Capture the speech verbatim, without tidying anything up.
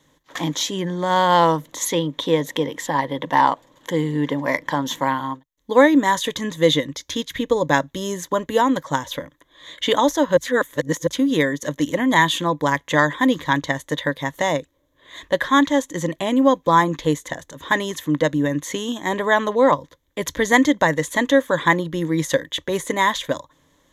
And she loved seeing kids get excited about food and where it comes from. Lori Masterton's vision to teach people about bees went beyond the classroom. She also hosted for the two years of the International Black Jar Honey Contest at her cafe. The contest is an annual blind taste test of honeys from W N C and around the world. It's presented by the Center for Honeybee Research, based in Asheville.